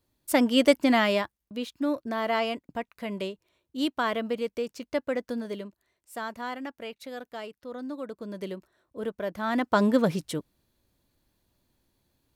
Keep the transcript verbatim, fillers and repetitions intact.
സംഗീതജ്ഞനായ വിഷ്ണു നാരായൺ ഭട്ഖണ്ഡേ ഈ പാരമ്പര്യത്തെ ചിട്ടപ്പെടുത്തുന്നതിലും സാധാരണ പ്രേക്ഷകർക്കായി തുറന്നുകൊടുക്കുന്നതിലും ഒരു പ്രധാന പങ്ക് വഹിച്ചു.